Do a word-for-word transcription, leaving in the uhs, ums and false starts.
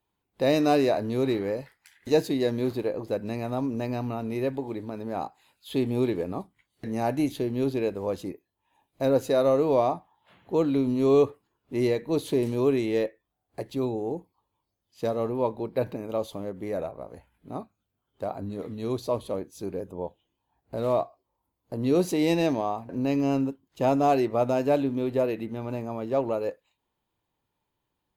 တိုင်းသားတွေကအမျိုးတွေပဲရက်ဆွေရမျိုးဆိုတဲ့ဥစ္စာနိုင်ငံသားနိုင်ငံမှာနေတဲ့ပုဂ္ဂိုလ်တွေမှန်သမျှဆွေမျိုးတွေပဲနော်ညာတိဆွေမျိုးဆိုတဲ့သဘောရှိတယ်အဲ့တော့ဆရာတော်တို့ကကိုလူမျိုးတွေရဲ့ကိုဆွေမျိုးတွေရဲ့အကျိုးကိုဆရာတော်တို့ကကိုတတ်တယ်တော့ဆောင်ရွက်ပေးရတာပါပဲနော်ဒါအမျိုးအမျိုးစောင့်ရှောက်ဆိုတဲ့သဘောအဲ့တော့အမျိုးစရင်ထဲမှာနိုင်ငံခြားသားတွေဘာသာခြားလူမျိုးခြားတွေဒီမြန်မာနိုင်ငံမှာရောက်လာတဲ့